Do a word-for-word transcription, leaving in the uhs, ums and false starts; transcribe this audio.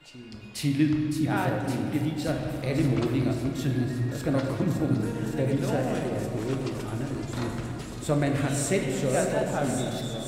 Tillid, ja, det viser alle målinger indtil nu. Der skal nok kun få med, der viser, at det er gået lidt anderledes. Så man har selv sørget for at